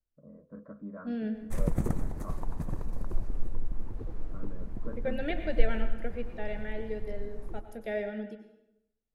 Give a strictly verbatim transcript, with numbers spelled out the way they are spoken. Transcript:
eh, per capire anche mm. il allora, secondo me potevano approfittare meglio del fatto che avevano di